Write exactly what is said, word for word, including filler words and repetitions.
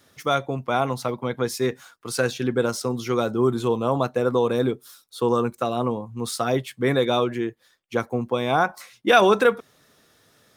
gente vai acompanhar, não sabe como é que vai ser o processo de liberação dos jogadores ou não, matéria do Aurélio Solano que está lá no, no site, bem legal de, de acompanhar. E a outra